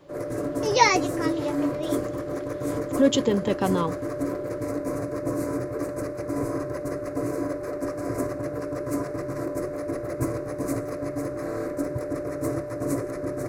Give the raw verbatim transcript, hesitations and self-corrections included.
Включи Т Н Т канал.